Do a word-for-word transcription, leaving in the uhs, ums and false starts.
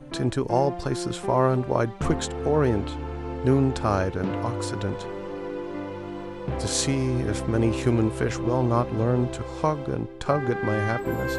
into all places far and wide, twixt Orient, noontide, and Occident, to see if many human fish will not learn to hug and tug at my happiness.